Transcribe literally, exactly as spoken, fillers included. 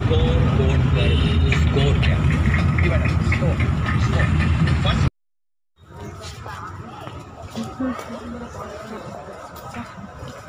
Scoreboard पर score क्या? Score score